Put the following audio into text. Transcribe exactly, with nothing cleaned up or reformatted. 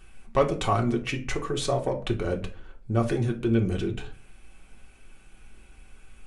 By the time that she took herself up to bed, nothing had been emitted.